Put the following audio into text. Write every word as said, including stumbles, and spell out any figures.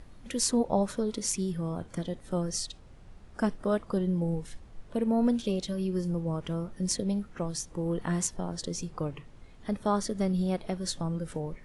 It was so awful to see her that at first Cuthbert couldn't move, but a moment later he was in the water and swimming across the pool as fast as he could, and faster than he had ever swum before.